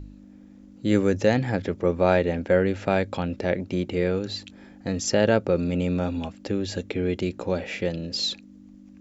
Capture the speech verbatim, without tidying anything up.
You would then have to provide and verify contact details and set up A minimum of two security questions